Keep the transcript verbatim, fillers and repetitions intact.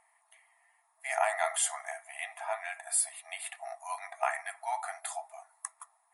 Wie eingangs schon erwähnt, handelt es sich nicht um irgendeine Gurkentruppe.